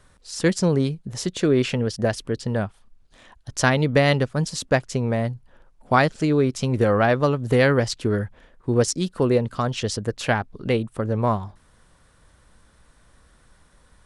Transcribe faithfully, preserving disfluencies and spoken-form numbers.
Certainly, the situation was desperate enough. A tiny band of unsuspecting men, quietly awaiting the arrival of their rescuer, who was equally unconscious of the trap laid for them all.